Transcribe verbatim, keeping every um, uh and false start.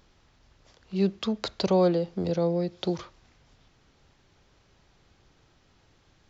ютуб тролли мировой тур